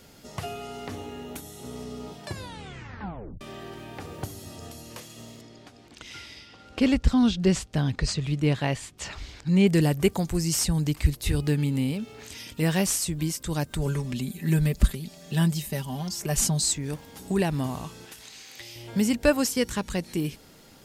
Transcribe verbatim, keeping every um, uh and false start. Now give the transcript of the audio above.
Quel étrange destin que celui des restes. Nés de la décomposition des cultures dominées, les restes subissent tour à tour l'oubli, le mépris, l'indifférence, la censure ou la mort. Mais ils peuvent aussi être apprêtés